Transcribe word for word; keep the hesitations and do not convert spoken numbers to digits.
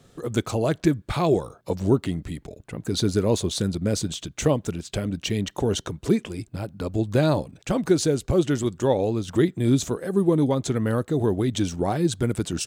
of the collective power of working people. Trumka says it also sends a message to Trump that it's time to change course completely, not double down. Trumka says Posner's withdrawal is great news for everyone who wants an America where wages rise, benefits are